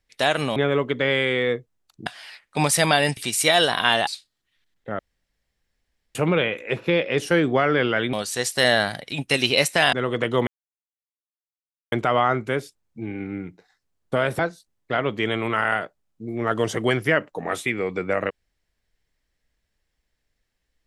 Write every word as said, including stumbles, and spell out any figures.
Externo, de lo que te... ¿cómo se llama? Artificial a Claro. Hombre, es que eso igual en la línea pues, esta inteligencia, de lo que te comentaba antes, mmm, todas estas, claro, tienen una, una consecuencia, como ha sido desde la